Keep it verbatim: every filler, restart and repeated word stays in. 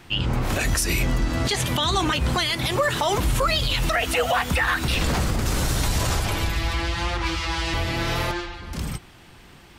Lexi. Just follow my plan and we're home free. Three, two, one, duck!